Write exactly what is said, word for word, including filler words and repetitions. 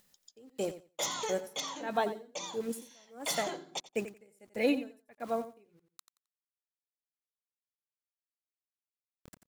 tem tempo. Então, trabalhando no filme se torna uma série. Tem que ter três noites para acabar um filme.